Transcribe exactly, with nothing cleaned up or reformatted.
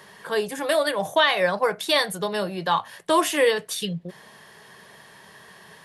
可以，就是没有那种坏人或者骗子都没有遇到，都是挺